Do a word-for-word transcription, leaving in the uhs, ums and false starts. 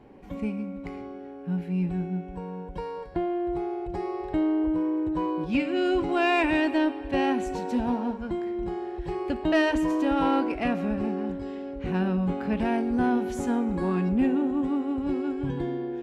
think of you. You were the best dog, the best dog ever. How could I love someone new?